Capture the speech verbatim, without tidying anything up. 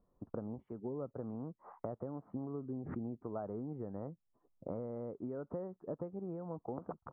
pra mim, chegou lá pra mim, é até um símbolo do infinito laranja, né? É, e eu até, até criei uma conta